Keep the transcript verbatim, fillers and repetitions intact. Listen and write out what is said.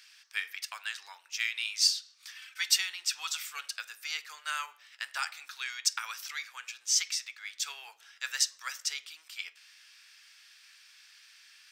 Perfect on those long journeys. Returning towards the front of the vehicle now, and that concludes our three hundred sixty degree tour of this breathtaking Kia.